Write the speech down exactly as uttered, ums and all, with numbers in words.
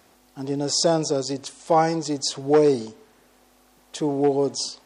And in a sense, as it finds its way towards